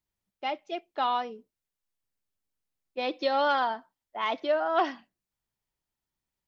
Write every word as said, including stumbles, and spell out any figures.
Cá chép coi. Ghê chưa? Lạ chưa?